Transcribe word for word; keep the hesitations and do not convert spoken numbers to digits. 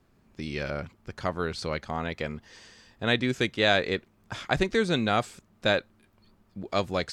the uh, the cover is so iconic, and and I do think yeah it I think there's enough that of like